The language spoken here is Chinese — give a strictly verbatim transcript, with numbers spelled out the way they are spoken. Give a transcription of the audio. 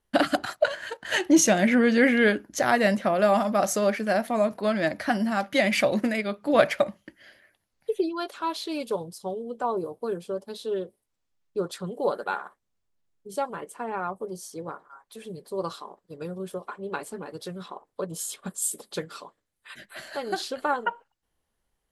你喜欢是不是就是加一点调料，然后把所有食材放到锅里面，看它变熟的那个过程？就是因为它是一种从无到有，或者说它是有成果的吧。你像买菜啊，或者洗碗啊，就是你做的好，也没人会说啊，你买菜买的真好，或你洗碗洗的真好。但你吃饭